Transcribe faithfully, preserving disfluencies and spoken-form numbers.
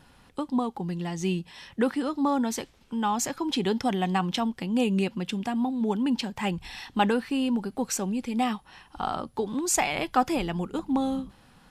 ước mơ của mình là gì. Đôi khi ước mơ nó sẽ nó sẽ không chỉ đơn thuần là nằm trong cái nghề nghiệp mà chúng ta mong muốn mình trở thành, mà đôi khi một cái cuộc sống như thế nào uh, cũng sẽ có thể là một ước mơ.